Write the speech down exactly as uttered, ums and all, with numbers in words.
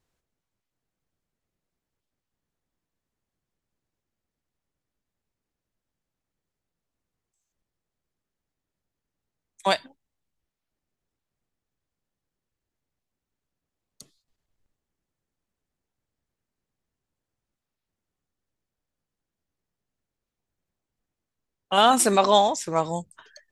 Ouais. Ah, c'est marrant, c'est marrant.